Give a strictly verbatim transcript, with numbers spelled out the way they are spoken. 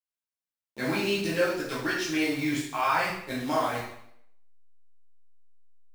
And we need to note that the rich man used I and my